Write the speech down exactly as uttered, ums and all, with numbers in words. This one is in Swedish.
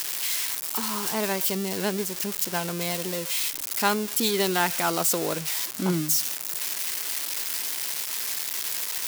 ah, är det verkligen nödvändigt att ta upp det där något mer? Eller kan tiden läka alla sår? Mm. Att